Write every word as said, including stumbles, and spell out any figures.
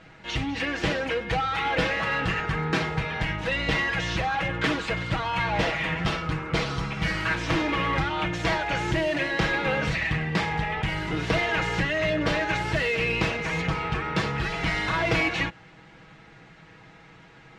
Jesus in the garden, then a shadow crucified. I threw my rocks at the sinners, then I sang with the saints. I ate you.